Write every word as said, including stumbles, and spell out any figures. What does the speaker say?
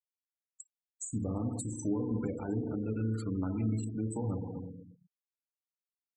Sie waren zuvor wie bei allen anderen schon lange nicht mehr vorhanden.